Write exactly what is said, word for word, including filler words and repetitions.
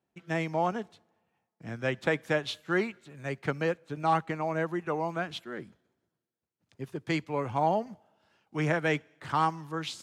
name on it, and they take that street and they commit to knocking on every door on that street. If the people are at home, we have a conversation.